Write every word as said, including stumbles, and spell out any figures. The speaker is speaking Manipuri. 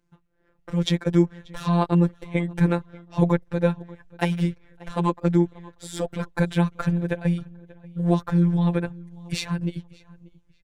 ꯄ꯭ꯔꯣꯖꯦꯛ ꯑꯗꯨ ꯊꯥ ꯑꯃ ꯊꯦꯡꯊꯅ ꯍꯧꯒꯠꯄꯗ ꯑꯩꯒꯤ ꯊꯕꯛ ꯑꯗꯨ ꯁꯣꯛꯂꯛꯀꯗ꯭ꯔꯥ ꯈꯟꯕꯗ ꯑꯩ ꯋꯥꯈꯜ ꯋꯥꯕꯅ ꯏꯁꯥ ꯅꯤꯛꯏ꯫